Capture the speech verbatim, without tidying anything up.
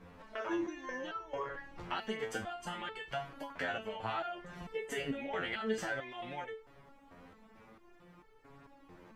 I think it's about time I get the fuck out of Ohio. It's eight in the morning, I'm just having my morning.